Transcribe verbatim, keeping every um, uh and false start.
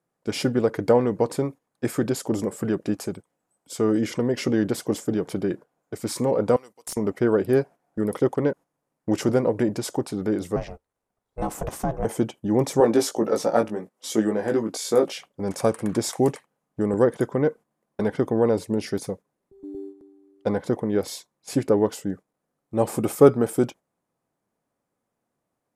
there should be like a download button if your Discord is not fully updated. So you should make sure that your Discord is fully up to date. If it's not, a download button on the player right here, you want to click on it, which will then update Discord to the latest version. Now for the third method, you want to run Discord as an admin. So you want to head over to search and then type in Discord. You want to right click on it and then click on run as administrator. And then click on yes. See if that works for you. Now for the third method,